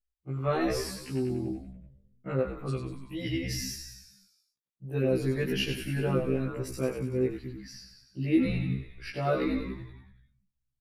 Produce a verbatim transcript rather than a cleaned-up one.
Weißt du, äh, also wie hieß der sowjetische Führer während des Zweiten Weltkriegs? Lenin, Stalin,